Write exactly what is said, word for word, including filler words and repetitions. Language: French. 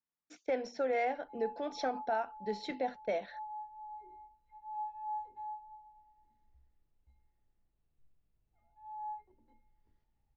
Le système solaire ne contient pas de super-Terre.